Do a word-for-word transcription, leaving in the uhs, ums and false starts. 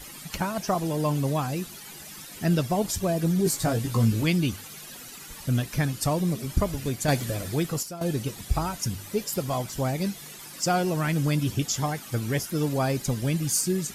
car trouble along the way, and the Volkswagen was towed to Goondiwindi. The mechanic told him it would probably take about a week or so to get the parts and fix the Volkswagen, so Lorraine and Wendy hitchhiked the rest of the way to Wendy's Sue's